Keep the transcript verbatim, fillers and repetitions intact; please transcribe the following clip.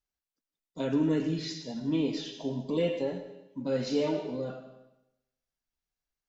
Per una llista més completa, vegeu la